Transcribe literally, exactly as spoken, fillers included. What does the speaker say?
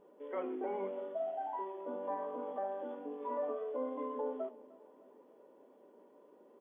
Cause food.